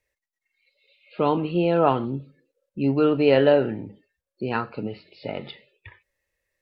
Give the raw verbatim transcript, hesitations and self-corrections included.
"From here on, you will be alone," the alchemist said.